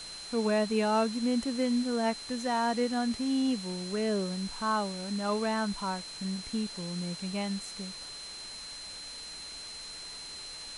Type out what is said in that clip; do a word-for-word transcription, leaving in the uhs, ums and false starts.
For where the argument of intellect is added unto evil will and power, no rampart can the people make against it.